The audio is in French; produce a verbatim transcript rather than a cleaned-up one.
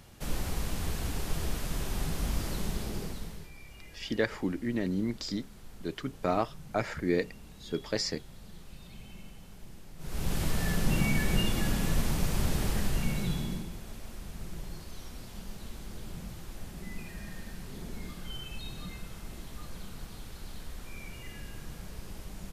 Fit la foule unanime qui, de toutes parts, affluait, se pressait.